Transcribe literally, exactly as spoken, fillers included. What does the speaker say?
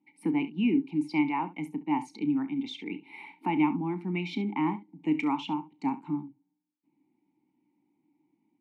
so that you can stand out as the best in your industry. Find out more information at the draw shop dot com.